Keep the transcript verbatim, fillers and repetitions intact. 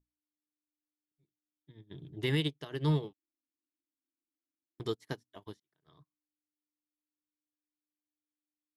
うんうん、デメリットあるのをどっちかって言ったら欲しいかな。